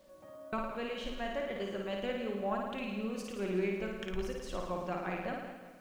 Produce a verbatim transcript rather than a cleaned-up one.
Stock valuation method, it is the method you want to use to evaluate the closing stock of the item.